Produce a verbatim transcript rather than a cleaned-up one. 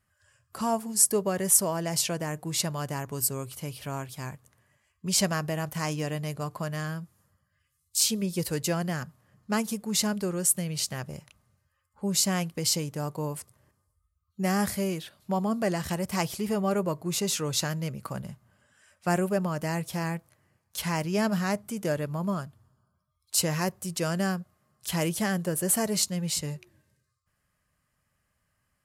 کاووس دوباره سوالش را در گوش مادر بزرگ تکرار کرد. میشه من برم طیاره نگاه کنم؟ چی میگه تو جانم؟ من که گوشم درست نمیشنوه. هوشنگ به شیدا گفت نه خیر، مامان بالاخره تکلیف ما رو با گوشش روشن نمیکنه. و رو به مادر کرد کری هم حدی داره مامان. چه حدی جانم؟ کری که اندازه سرش نمیشه.